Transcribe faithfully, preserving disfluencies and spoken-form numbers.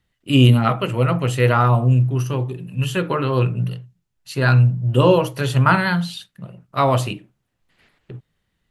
Y nada, pues bueno, pues era un curso, que- no sé recuerdo si eran dos, tres semanas, algo así.